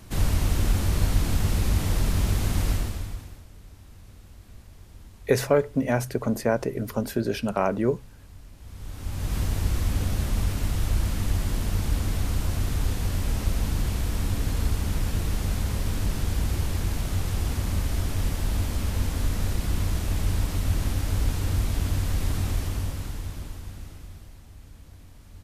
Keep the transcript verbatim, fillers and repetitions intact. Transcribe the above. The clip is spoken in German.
Es folgten erste Konzerte im französischen Radio.